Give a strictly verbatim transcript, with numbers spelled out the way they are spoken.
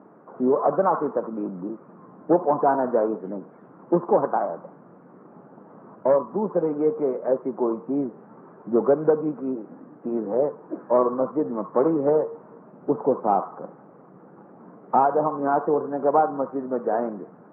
कि वो अदना सी तकलीफ भी वो पहुंचाना जायज नहीं, उसको हटाया जाए। और दूसरे ये कि ऐसी कोई चीज जो गंदगी की चीज है और मस्जिद में पड़ी है उसको साफ करें। आज हम यहाँ से उठने के बाद मस्जिद में जाएंगे,